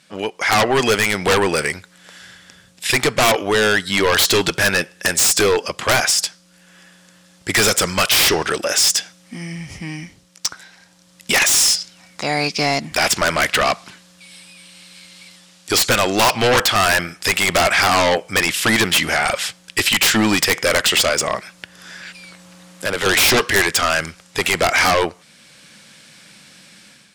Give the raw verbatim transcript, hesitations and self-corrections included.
wh- how we're living and where we're living, think about where you are still dependent and still oppressed, because that's a much shorter list. Mm-hmm. Yes. Very good. That's my mic drop. You'll spend a lot more time thinking about how many freedoms you have if you truly take that exercise on. And a very short period of time thinking about how